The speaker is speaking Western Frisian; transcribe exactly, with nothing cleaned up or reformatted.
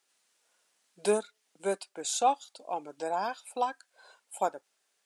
Der wurdt besocht om it draachvlak foar de